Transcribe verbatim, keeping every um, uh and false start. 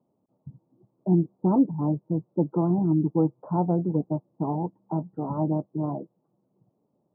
In some places the ground was covered with a salt of dried up lake.